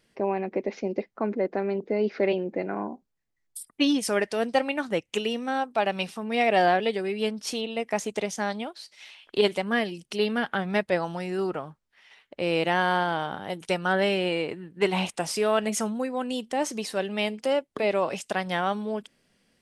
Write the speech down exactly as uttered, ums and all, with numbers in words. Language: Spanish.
que bueno, que te sientes completamente diferente, ¿no? Sí, sobre todo en términos de clima, para mí fue muy agradable. Yo viví en Chile casi tres años y el tema del clima a mí me pegó muy duro. Era el tema de, de las estaciones, son muy bonitas visualmente, pero extrañaba mucho